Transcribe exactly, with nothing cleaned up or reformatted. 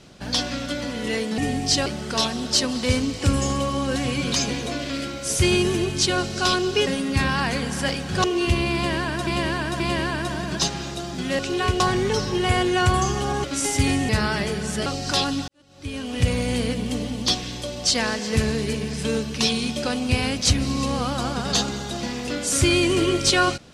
Lên cho con trông đến tôi, xin cho con biết Ngài dạy con nghe. Lượt lang con lúc lẻ loi, xin Ngài dạy con tiếng lên. Trả lời vừa khi con nghe Chúa, xin cho